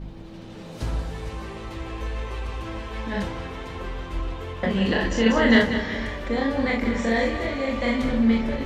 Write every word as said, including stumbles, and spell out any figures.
Bueno, te dan una cruzadita y ahí tenés los mejores